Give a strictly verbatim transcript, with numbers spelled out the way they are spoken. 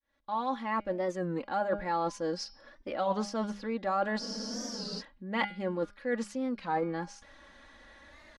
All happened as in the other palaces. The eldest of the three daughters met him with courtesy and kindness.